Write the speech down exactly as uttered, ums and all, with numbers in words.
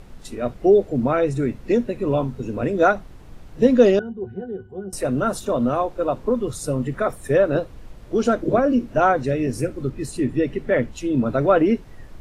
a pouco mais de oitenta quilômetros de Maringá, vem ganhando relevância nacional pela produção de café, né, cuja qualidade, a exemplo do que se vê aqui pertinho em Mandaguari,